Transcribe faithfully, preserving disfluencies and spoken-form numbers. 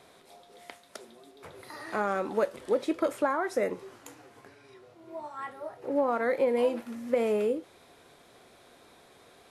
Um, what what you put flowers in? Water. Water in a vase.